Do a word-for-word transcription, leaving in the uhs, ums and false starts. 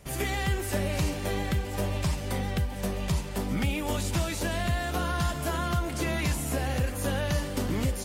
Więcej. Miłość dojrzewa tam, gdzie jest serce. Nie